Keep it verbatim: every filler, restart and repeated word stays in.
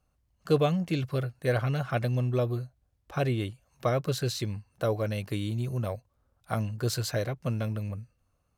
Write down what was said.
गोबां डिलफोर देरहानो हादोंमोनब्लाबो फारियै बा बोसोरसिम दावगानाय गैयैनि उनाव आं गोसो सायराब मोनदांदोंमोन।